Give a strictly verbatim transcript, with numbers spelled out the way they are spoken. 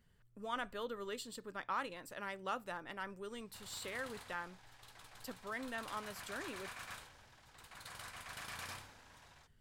want to build a relationship with my audience, and I love them, and I'm willing to share with them to bring them on this journey with